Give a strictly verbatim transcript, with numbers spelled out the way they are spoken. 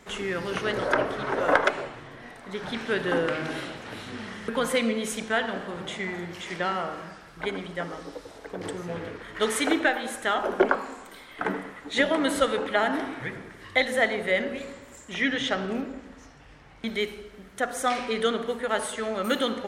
Tu rejoins notre équipe, euh, l'équipe de le conseil municipal, donc tu, tu l'as euh, bien évidemment, comme tout le monde. Donc Sylvie Pavlista, Jérôme Sauveplane, oui. Elsa Lévin, oui. Jules Chamou, il est absent et donne procuration, me donne procuration.